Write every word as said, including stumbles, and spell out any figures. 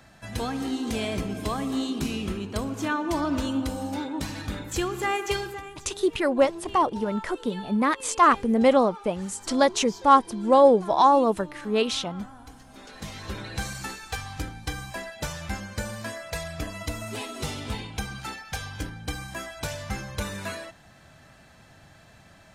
佛一言佛一语都叫我明悟，就在就在 To keep your wits about you in cooking and not stop in the middle of things, to let your thoughts rove all over creation.